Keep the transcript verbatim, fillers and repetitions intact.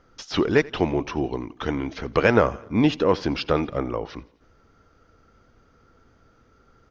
Zu Elektromotoren können Verbrenner nicht aus dem Stand anlaufen.